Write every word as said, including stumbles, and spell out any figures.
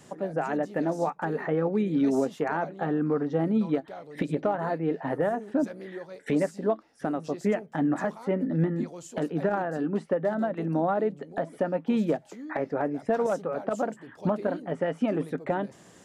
نحافظ على التنوع الحيوي والشعاب المرجانية في إطار هذه الأهداف. في نفس الوقت سنستطيع أن نحسن من الإدارة المستدامة للموارد السمكية، حيث هذه الثروة تعتبر مصدرا أساسيا للسكان